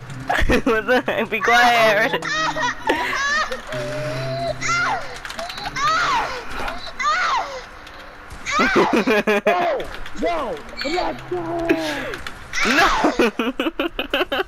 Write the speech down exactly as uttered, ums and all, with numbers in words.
What the heck? Be quiet. No! No! No!